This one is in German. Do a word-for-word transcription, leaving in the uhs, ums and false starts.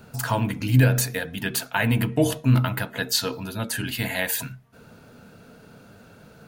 Kaum gegliedert, er bietet einige Buchten, Ankerplätze und natürliche Häfen.